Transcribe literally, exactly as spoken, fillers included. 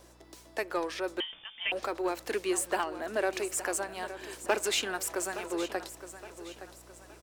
tego, żeby nauka była w trybie zdalnym, raczej wskazania, bardzo silne wskazania były takie,